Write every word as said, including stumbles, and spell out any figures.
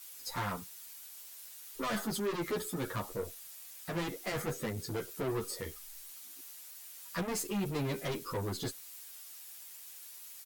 the town. Life was really good for the couple, and they had everything to look forward to. And this evening in April was just